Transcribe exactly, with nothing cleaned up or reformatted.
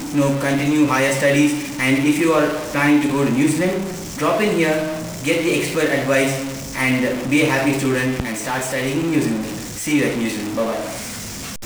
you know, continue higher studies, and if you are planning to go to New Zealand, drop in here, get the expert advice, and be a happy student and start studying in New Zealand. See you at New Zealand. Bye bye.